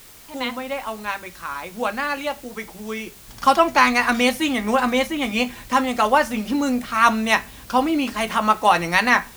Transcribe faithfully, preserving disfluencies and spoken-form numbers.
กูไม่ได้เอางานไปขายหัวหน้าเรียกกูไปคุยเขาต้องการงาน Amazing อย่างนู้น Amazing อย่างนี้ทำอย่างกับว่าสิ่งที่มึงทำเนี่ยเขาไม่มีใครทำมาก่อนอย่างนั้นน่ะ